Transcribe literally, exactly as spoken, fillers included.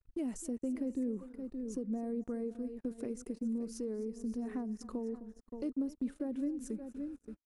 Yes, I think I do, said Mary bravely, her face getting more serious and her hands cold. It must be Fred Vincy.